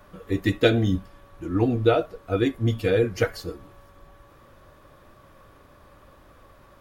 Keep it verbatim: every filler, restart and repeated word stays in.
était ami de longue date avec Michael Jackson.